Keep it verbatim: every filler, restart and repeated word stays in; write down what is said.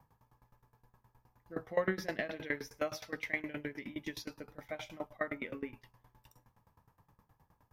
The reporters and editors thus were trained under the aegis of the professional party elite.